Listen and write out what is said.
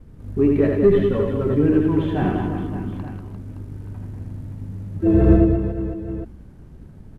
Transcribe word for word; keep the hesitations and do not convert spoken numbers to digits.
we get this sort of a beautiful sound.